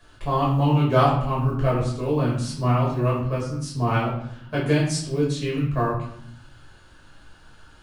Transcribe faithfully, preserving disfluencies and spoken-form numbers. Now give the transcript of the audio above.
Aunt Mona got upon her pedestal and smiled her unpleasant smile, against which even Park